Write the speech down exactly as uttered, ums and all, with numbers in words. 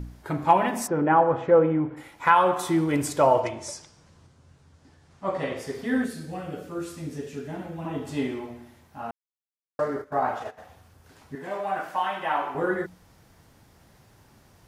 components. So now we'll show you how to install these. Okay, so here's one of the first things that you're going to want to do uh, to start your project. You're going to want to find out where you're